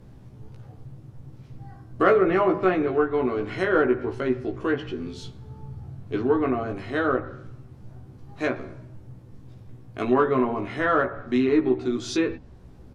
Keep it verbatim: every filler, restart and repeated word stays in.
Brethren, the only thing that we're going to inherit if we're faithful Christians is we're going to inherit heaven. And we're going to inherit, be able to sit